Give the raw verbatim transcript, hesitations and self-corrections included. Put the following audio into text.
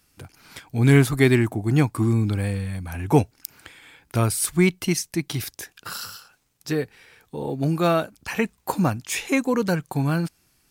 오늘 소개해드릴 곡은요, 그 노래 말고 The Sweetest Gift. 아, 이제 어, 뭔가 달콤한, 최고로 달콤한